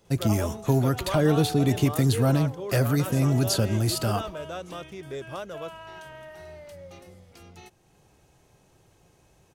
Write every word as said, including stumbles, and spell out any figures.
like you, who work tirelessly to keep things running, everything would suddenly stop.